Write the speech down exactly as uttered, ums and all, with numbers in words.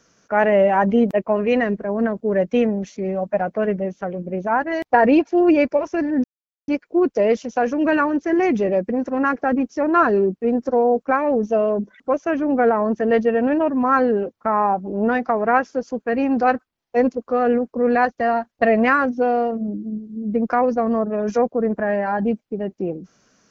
care Adi le convine împreună cu Retim și operatorii de salubrizare, tariful ei pot să discute și să ajungă la o înțelegere printr-un act adițional, printr-o clauză. Pot să ajungă la o înțelegere. Nu e normal ca noi, ca oraș, să suferim doar pentru că lucrurile astea trenează din cauza unor jocuri între Adi și Retim.